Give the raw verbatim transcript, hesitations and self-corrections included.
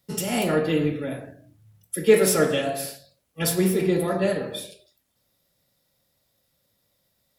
today our daily bread. Forgive us our debts, as we forgive our debtors.